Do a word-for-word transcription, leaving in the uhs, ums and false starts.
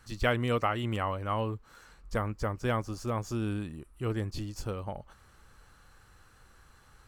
自己家里面有打疫苗、欸、然后讲讲这样子，实际上是有点机车吼。